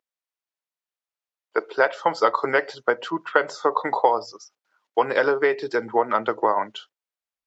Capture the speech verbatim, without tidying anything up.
The platforms are connected by two transfer concourses, one elevated and one underground.